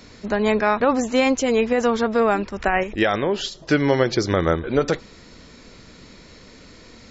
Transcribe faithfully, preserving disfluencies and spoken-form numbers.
do niego: rób zdjęcie, niech wiedzą, że byłem tutaj. Janusz w tym momencie z memem. No tak